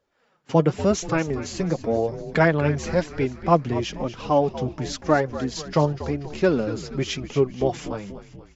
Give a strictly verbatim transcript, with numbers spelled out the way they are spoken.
For the first time in Singapore, guidelines have been published on how to prescribe these strong painkillers, which include morphine.